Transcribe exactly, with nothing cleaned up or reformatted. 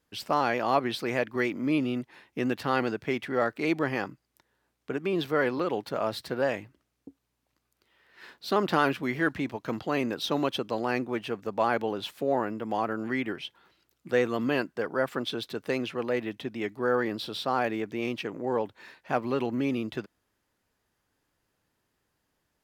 His thigh obviously had great meaning in the time of the patriarch Abraham, but it means very little to us today. Sometimes we hear people complain that so much of the language of the Bible is foreign to modern readers. They lament that references to things related to the agrarian society of the ancient world have little meaning to them.